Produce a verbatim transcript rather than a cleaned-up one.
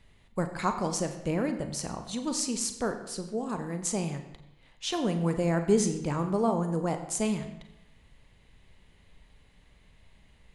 Where cockles have buried themselves, you will see spurts of water and sand, showing where they are busy down below in the wet sand.